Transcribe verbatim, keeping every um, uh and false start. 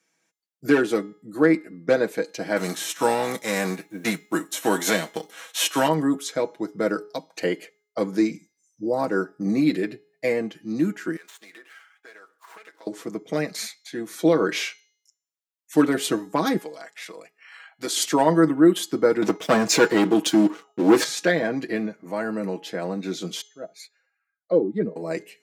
There's a great benefit to having strong and deep roots. For example, strong roots help with better uptake of the water needed and nutrients needed that are critical for the plants to flourish, for their survival, actually. The stronger the roots, the better the plants are able to withstand environmental challenges and stress. Oh, you know, like